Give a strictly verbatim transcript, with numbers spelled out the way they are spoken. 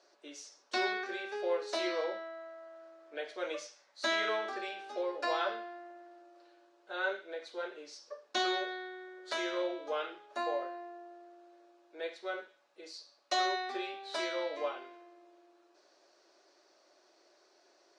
is two three four zero. Next one is zero three four one, and next one is two zero one four. Next one is two three zero one.